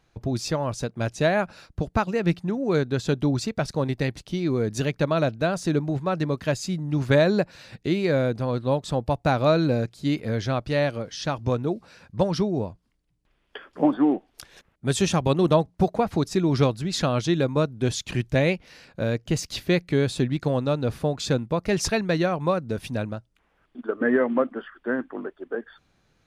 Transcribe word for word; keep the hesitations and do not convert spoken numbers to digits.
Position en cette matière. Pour parler avec nous euh, de ce dossier, parce qu'on est impliqué euh, directement là-dedans, c'est le mouvement Démocratie Nouvelle et euh, donc son porte-parole euh, qui est euh, Jean-Pierre Charbonneau. Bonjour. Bonjour. Monsieur Charbonneau, donc pourquoi faut-il aujourd'hui changer le mode de scrutin? Euh, qu'est-ce qui fait que celui qu'on a ne fonctionne pas? Quel serait le meilleur mode finalement? Le meilleur mode de scrutin pour le Québec,